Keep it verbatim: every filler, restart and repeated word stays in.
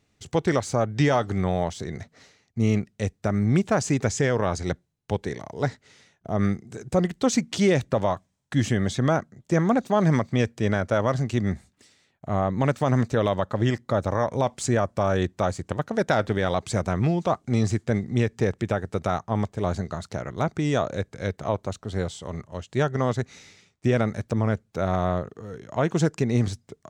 Jos potilas saa diagnoosin, niin että mitä siitä seuraa sille potilaalle? Tämä on tosi kiehtova kysymys. Ja mä tiedän, monet vanhemmat miettii näitä ja varsinkin Uh, monet vanhemmat, joilla on vaikka vilkkaita ra- lapsia tai, tai sitten vaikka vetäytyviä lapsia tai muuta, niin sitten miettii, että pitääkö tätä ammattilaisen kanssa käydä läpi ja että et auttaisiko se, jos on, olisi diagnoosi. Tiedän, että monet uh, aikuisetkin ihmiset